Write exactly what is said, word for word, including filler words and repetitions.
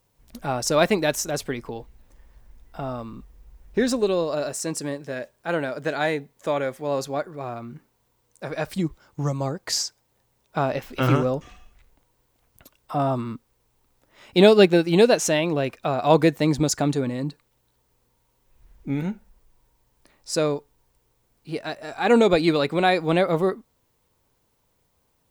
Uh, so I think that's that's pretty cool. Um, here's a little uh, a sentiment that I don't know that I thought of while I was um, a, a few remarks, uh, if if uh-huh. you will. Um, you know, like the you know that saying, like uh, all good things must come to an end. Mm-hmm. So, yeah, I, I don't know about you, but like when I whenever